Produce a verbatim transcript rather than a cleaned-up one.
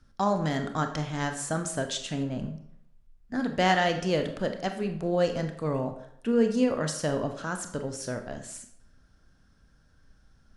All men ought to have some such training. Not a bad idea to put every boy and girl through a year or so of hospital service.